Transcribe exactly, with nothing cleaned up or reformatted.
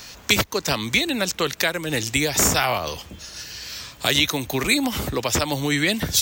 Pisco también en Alto del Carmen el día sábado. Allí concurrimos, lo pasamos muy bien.